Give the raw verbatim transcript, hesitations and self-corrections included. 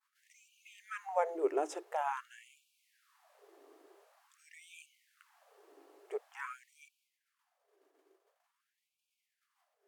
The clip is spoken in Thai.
นี่มันวันหยุดราชการเลยหยุดยาว